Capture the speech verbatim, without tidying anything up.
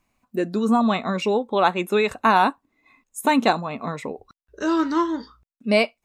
de douze ans moins un jour pour la réduire à cinq ans moins un jour. Oh non! Mais